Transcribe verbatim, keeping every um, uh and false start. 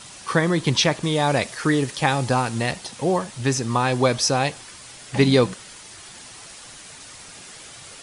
Kramer, you can check me out at creative cow dot net or visit my website, video